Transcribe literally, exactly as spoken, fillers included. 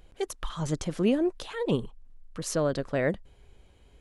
It's positively uncanny, Priscilla declared.